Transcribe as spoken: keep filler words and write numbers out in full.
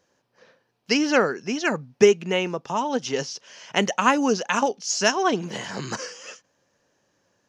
These are these are big name apologists, and I was outselling them.